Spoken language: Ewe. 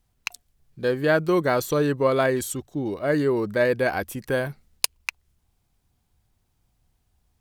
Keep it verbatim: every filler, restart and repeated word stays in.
Ɖevia do gasɔ yibɔ la yi suku eye wòdae ɖe ati te.